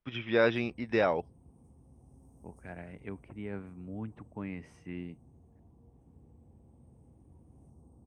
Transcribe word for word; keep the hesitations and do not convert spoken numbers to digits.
tipo de viagem ideal? Pô, cara, eu queria muito conhecer